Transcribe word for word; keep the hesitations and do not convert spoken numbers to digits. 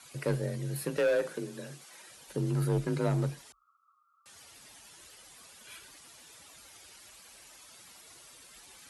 هكذا يعني. بس انت رايك في في النظريتين دول عامة؟